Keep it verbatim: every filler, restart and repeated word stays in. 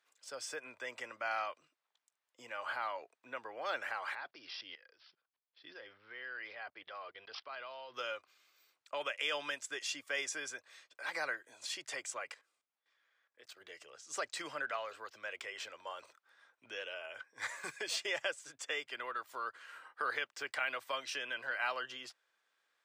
So sitting thinking about, you know, how, number one, how happy she is. She's a very happy dog. And despite all the, all the ailments that she faces, and I got her, she takes like, it's ridiculous. It's like two hundred dollars worth of medication a month that uh, she has to take in order for her hip to kind of function and her allergies.